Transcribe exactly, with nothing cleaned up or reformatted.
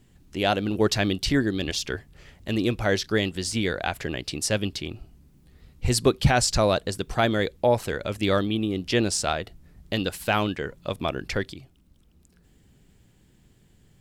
the Ottoman wartime interior minister, and the empire's grand vizier after nineteen seventeen. His book casts Talat as the primary author of the Armenian genocide and the founder of modern Turkey.